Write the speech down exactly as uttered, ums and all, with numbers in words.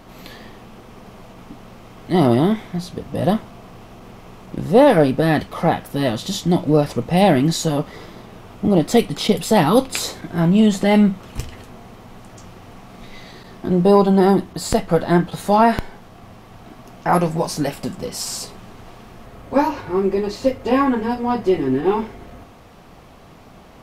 There we are, that's a bit better. Very bad crack there, it's just not worth repairing, so I'm going to take the chips out and use them and build a separate amplifier out of what's left of this. Well, I'm going to sit down and have my dinner now.